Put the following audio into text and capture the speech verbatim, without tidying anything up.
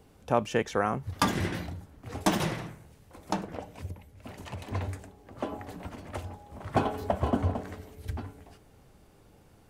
tub shakes around.